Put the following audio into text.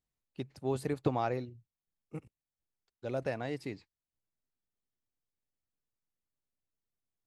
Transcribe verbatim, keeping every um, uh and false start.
कि वो सिर्फ तुम्हारे लिए। गलत है ना ये चीज।